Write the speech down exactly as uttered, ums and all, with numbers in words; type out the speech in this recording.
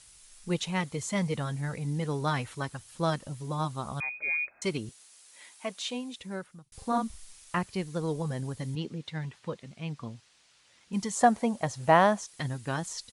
which had descended on her in middle life like a flood of lava on a city, had changed her from a plump, active little woman with a neatly turned foot and ankle into something as vast and august